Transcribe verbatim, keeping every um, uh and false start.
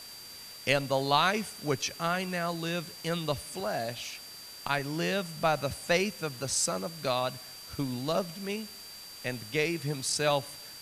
And the life which I now live in the flesh, I live by the faith of the Son of God, who loved me and gave himself